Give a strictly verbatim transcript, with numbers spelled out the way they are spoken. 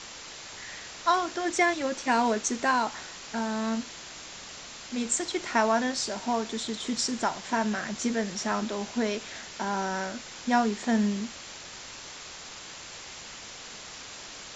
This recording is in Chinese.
哦，豆浆油条我知道，嗯，每次去台湾的时候，就是去吃早饭嘛，基本上都会呃要一份